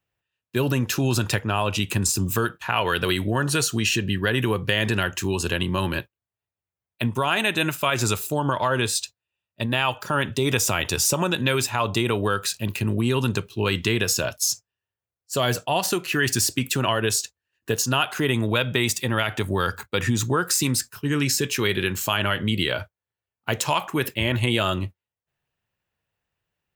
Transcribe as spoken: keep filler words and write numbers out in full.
Building tools and technology can subvert power, though he warns us we should be ready to abandon our tools at any moment. And Brian identifies as a former artist and now current data scientist, someone that knows how data works and can wield and deploy data sets. So I was also curious to speak to an artist that's not creating web-based interactive work, but whose work seems clearly situated in fine art media. I talked with An Hae-young.